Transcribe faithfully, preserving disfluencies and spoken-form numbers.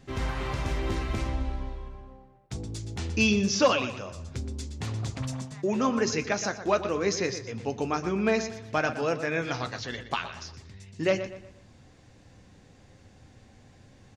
Insólito. Un hombre se casa cuatro veces en poco más de un mes para poder tener las vacaciones pagas. La